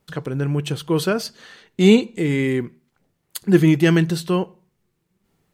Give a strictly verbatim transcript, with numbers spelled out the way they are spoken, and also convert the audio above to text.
que aprender muchas cosas y eh, definitivamente esto